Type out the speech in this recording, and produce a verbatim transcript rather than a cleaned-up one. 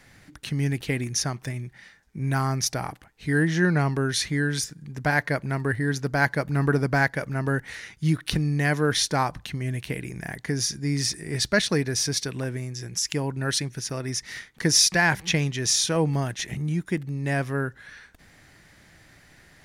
communicating something nonstop. Here's your numbers. Here's the backup number. Here's the backup number to the backup number. You can never stop communicating that, because these, especially at assisted livings and skilled nursing facilities, because staff changes so much, and you could never